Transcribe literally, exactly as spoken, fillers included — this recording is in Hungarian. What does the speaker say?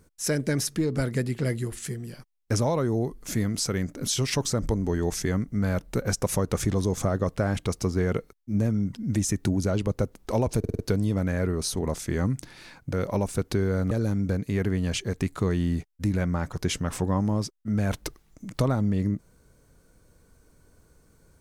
szerintem Spielberg egyik legjobb filmje. Ez arra jó film szerint, ez sok szempontból jó film, mert ezt a fajta filozófálgatást azt azért nem viszi túlzásba, tehát alapvetően nyilván erről szól a film, de alapvetően jelenben érvényes etikai dilemmákat is megfogalmaz, mert talán még